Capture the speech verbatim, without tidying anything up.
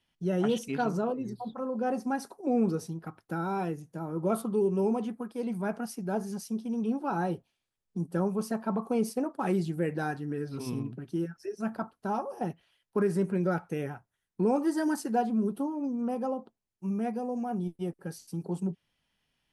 E aí Acho esse que é casal justo eles vão isso. para lugares mais comuns, assim, capitais e tal. Eu gosto do Nômade porque ele vai para cidades assim que ninguém vai. Então você acaba conhecendo o país de verdade mesmo, assim, Sim, porque às vezes a capital é, por exemplo, Inglaterra. Londres é uma cidade muito megalo, megalomaníaca, assim,